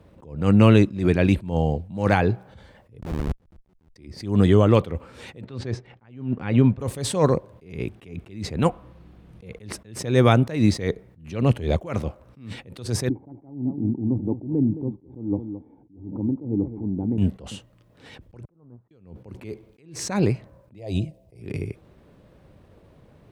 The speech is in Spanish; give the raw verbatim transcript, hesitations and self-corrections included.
no, no liberalismo moral, si, si uno lleva al otro. Entonces hay un, hay un profesor eh, que, que dice, no, eh, él, él se levanta y dice, yo no estoy de acuerdo. Entonces él saca un, unos documentos que son los, los documentos de los fundamentos. ¿Por qué lo menciono? Porque él sale de ahí, eh,